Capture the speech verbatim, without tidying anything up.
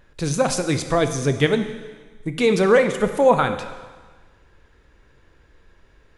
'Tis thus that these prizes are given. The game's arranged beforehand.